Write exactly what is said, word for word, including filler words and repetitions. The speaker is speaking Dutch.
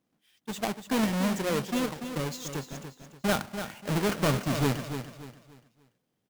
Dus wij kunnen niet reageren op deze stukken. Ja, en de rugbank die zegt,